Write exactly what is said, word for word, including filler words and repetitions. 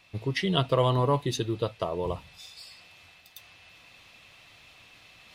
In cucina trovano Rocky seduto a tavola.